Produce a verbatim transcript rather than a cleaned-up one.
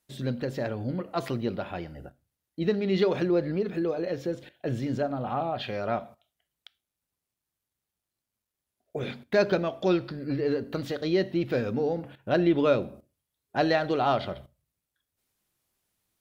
السلم التاسع هم الاصل ديال ضحايا النظام. اذا ملي جاو حلوا هذا الملف حلوه على اساس الزنزانه العاشره، وحتى كما قلت التنسيقيات تيفهموهم غير اللي بغاو، اللي عنده العاشر.